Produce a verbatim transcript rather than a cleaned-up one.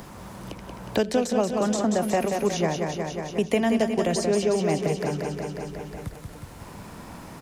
Tots els balcons són de ferro forjat i tenen decoració geomètrica.